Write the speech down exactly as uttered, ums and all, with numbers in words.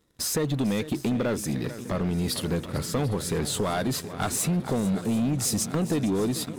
Sede do M E C em Brasília. Para o ministro da Educação, Rocieli Soares, assim como em índices anteriores,